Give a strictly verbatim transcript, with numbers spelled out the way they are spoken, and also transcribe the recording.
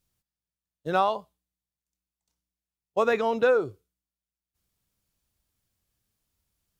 You know? What are they going to do?